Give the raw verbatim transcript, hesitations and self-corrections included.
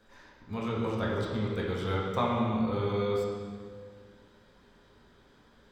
Może, może tak, zacznijmy od tego, że tam